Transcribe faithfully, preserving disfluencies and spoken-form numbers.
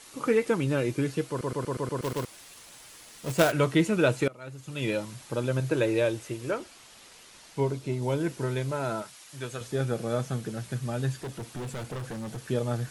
Cogería caminar y tuviese por, por, por, por, por, por, por. O sea, lo que dices de las sierras es una idea. Probablemente la idea del siglo. Porque igual el problema de usar sillas de ruedas, aunque no estés mal, es que tus pies se atrofian, no tus piernas